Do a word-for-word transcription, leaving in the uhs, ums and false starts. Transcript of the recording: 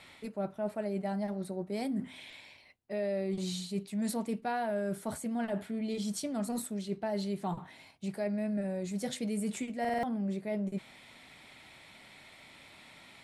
pour la première fois l'année dernière aux européennes, euh, j'ai, tu me sentais pas euh, forcément la plus légitime dans le sens où j'ai pas, j'ai, enfin, j'ai quand même, euh, je veux dire, je fais des études là, donc j'ai quand même des